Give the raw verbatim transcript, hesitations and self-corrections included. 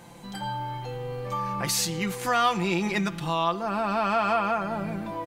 I see you frowning in the parlor.